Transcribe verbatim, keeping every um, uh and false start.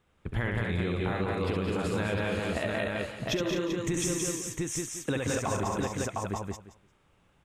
Apparently, you know, Jill just now. Jill, this is, this is, like, obvious, like, obvious.